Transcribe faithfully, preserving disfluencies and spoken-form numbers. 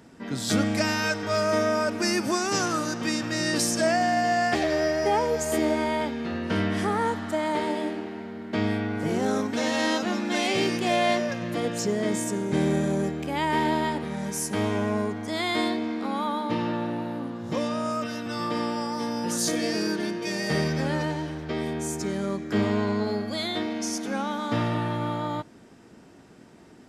'Cause look at what we would be missing. They said, I bet they'll never make it, but just look at us holding on, holding on, we're still together, still going strong.